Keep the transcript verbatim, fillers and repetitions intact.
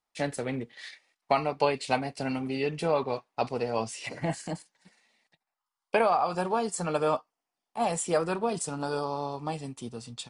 scienza, quindi quando poi ce la mettono in un videogioco, apoteosi. Però Outer Wilds non l'avevo... Eh sì, Outer Wilds non l'avevo mai sentito, sinceramente.